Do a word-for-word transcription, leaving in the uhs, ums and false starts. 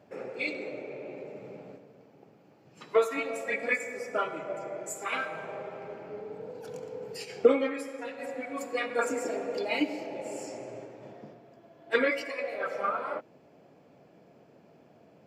Was willst du Christus damit sagen? Nun, wir müssen uns eines bewusst werden, das ist ein Gleichnis. Er möchte eine Erfahrung